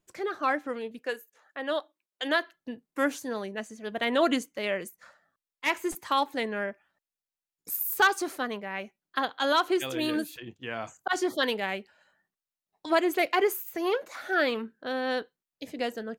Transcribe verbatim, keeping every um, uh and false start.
it's kind of hard for me because I know, not personally necessarily, but I noticed there's Axis top laner, such a funny guy. I, I love his streams. Yeah, such a funny guy. But it's like at the same time, uh, if you guys don't know,